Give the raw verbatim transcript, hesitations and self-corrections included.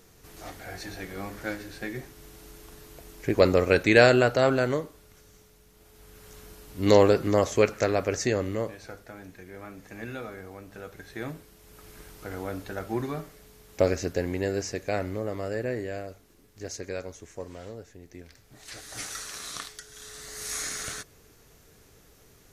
Espera, si sé qué, espera, si sé qué. Sí, cuando retiras la tabla, ¿no? No, no sueltas la presión, ¿no? Exactamente, hay que mantenerla para que aguante la presión, para que aguante la curva. Para que se termine de secar, ¿no? La madera y ya, ya se queda con su forma, ¿no? Definitiva. Exacto.